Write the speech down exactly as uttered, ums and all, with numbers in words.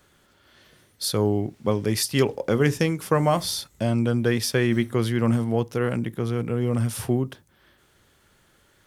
So, well, they steal everything from us, and then they say because you don't have water and because you don't have food,